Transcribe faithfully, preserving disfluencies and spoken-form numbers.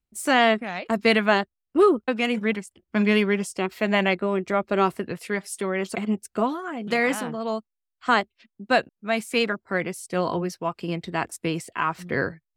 So okay. a bit of a, woo, I'm getting rid of stuff. I'm getting rid of stuff. And then I go and drop it off at the thrift store and it's, and it's gone. There's yeah. a little hut. But my favorite part is still always walking into that space after